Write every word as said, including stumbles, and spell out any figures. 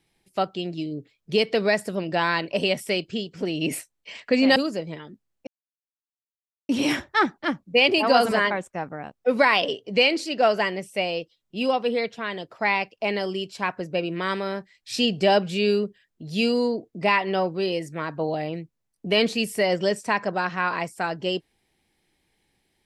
fucking you. Get the rest of them gone ASAP, please. Because you know news of him. Yeah. Then he that goes on. First cover up. Right. Then she goes on to say, you over here trying to crack NLE Choppa's baby mama. She dubbed you. You got no riz, my boy. Then she says, let's talk about how I saw gay